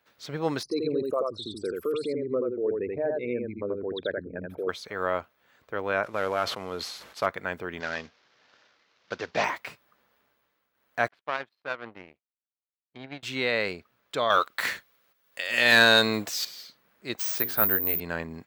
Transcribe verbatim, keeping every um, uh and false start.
Some people mistakenly thought this was their first A M D motherboard. They had A M D motherboards back in the N-Force era. Their, la their last one was Socket nine thirty-nine. But they're back. X five seventy. E V G A. Dark. And it's six hundred eighty-nine